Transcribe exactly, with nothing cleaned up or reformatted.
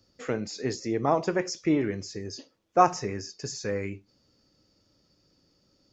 The difference is the amount of experiences, that is to say